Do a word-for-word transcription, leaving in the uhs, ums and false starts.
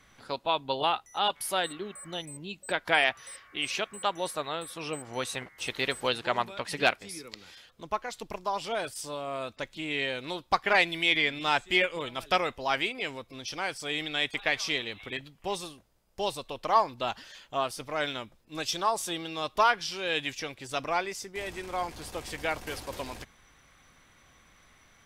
Хелпа была абсолютно никакая. И счет на табло становится уже восемь-четыре в пользу команды Toxic Darkness. Ну, пока что продолжаются такие, ну, по крайней мере, на, пер... Ой, на второй половине вот начинаются именно эти качели. Поза... Поза тот раунд, да, а, все правильно, начинался именно так же. Девчонки забрали себе один раунд из Toxic Darkness, потом...